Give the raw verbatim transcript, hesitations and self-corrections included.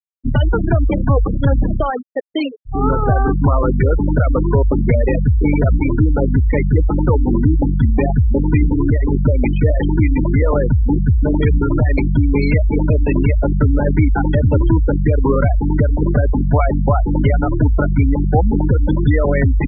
Bantu belum cukup nonton setting. Осталось молодежь, работа горят. И я приду на дискотеку, чтобы увидеть тебя. Но ты меня не замечаешь или делаешь вид. Но между нами химия, и это не остановить. Это чувство первый раз, сердце так бывает. Я на утро и не помню, что ты делаем.